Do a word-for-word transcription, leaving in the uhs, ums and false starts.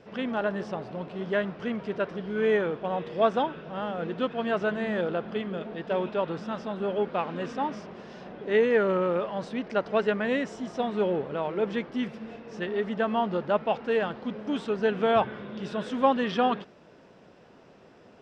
Prime à la naissance. Donc il y a une prime qui est attribuée pendant trois ans. Hein. Les deux premières années, la prime est à hauteur de cinq cents euros par naissance. Et euh, ensuite, la troisième année, six cents euros. Alors l'objectif, c'est évidemment d'apporter un coup de pouce aux éleveurs qui sont souvent des gens qui